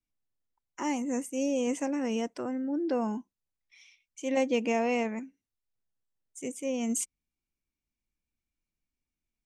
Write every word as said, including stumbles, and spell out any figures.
Ah, esa sí, esa la veía todo el mundo. Sí la llegué a ver. Sí, sí, en...